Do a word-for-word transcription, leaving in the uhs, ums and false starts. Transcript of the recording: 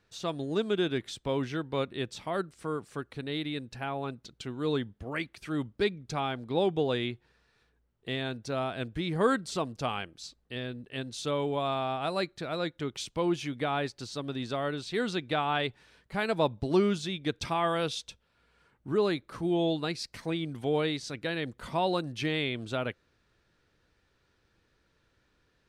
some limited exposure, but it's hard for, for Canadian talent to really break through big time globally and uh, and be heard sometimes. And and so uh, I like to I like to expose you guys to some of these artists. Here's a guy, kind of a bluesy guitarist, really cool, nice clean voice, a guy named Colin James out of